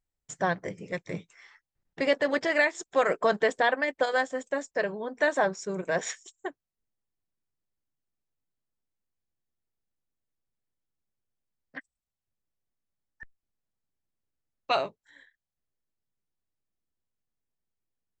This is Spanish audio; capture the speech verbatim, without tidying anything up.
Bastante, fíjate. Fíjate, muchas gracias por contestarme todas estas preguntas absurdas. Wow.